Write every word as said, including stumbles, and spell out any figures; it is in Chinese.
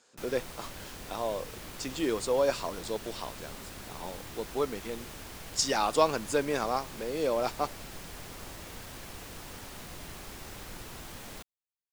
对不对啊？然后情绪有时候会好，有时候不好这样子。然后我不会每天假装很正面，好吗？没有啦。